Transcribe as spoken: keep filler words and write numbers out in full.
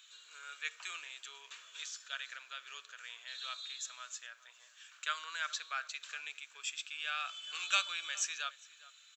व्यक्तियों ने जो इस कार्यक्रम का विरोध कर रहे हैं, जो आपके ही समाज से आते हैं, क्या उन्होंने आपसे बातचीत करने की कोशिश की या उनका कोई मैसेज आप